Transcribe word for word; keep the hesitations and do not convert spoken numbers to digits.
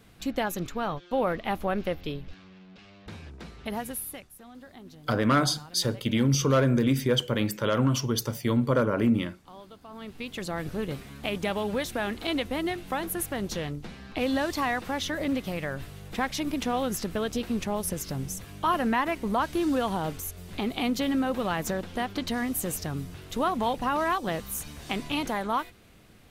two thousand twelve Ford F one fifty. It has a six-cylinder engine. Además, se adquirió un solar en Delicias para instalar una subestación para la línea. All of the following features are included: a double wishbone independent front suspension, a low tire pressure indicator, traction control and stability control systems, automatic locking wheel hubs, an engine immobilizer theft deterrent system, twelve volt power outlets, an anti-lock